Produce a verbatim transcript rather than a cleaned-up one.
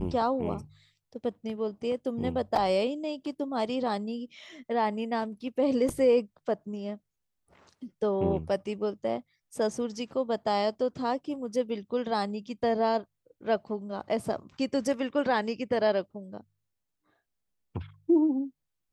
हम्म क्या हुआ? हम्म तो पत्नी बोलती है, तुमने हम्म बताया ही नहीं कि तुम्हारी रानी रानी नाम की पहले से एक पत्नी है। तो हम्म पति बोलता है, ससुर जी को बताया तो था कि मुझे बिल्कुल रानी की तरह रखूंगा, ऐसा कि तुझे बिल्कुल रानी की तरह रखूंगा।